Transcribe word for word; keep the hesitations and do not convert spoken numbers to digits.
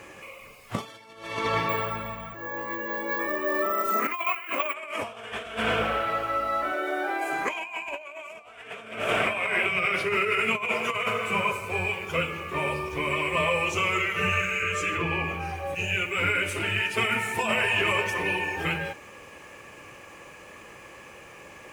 Feier trunken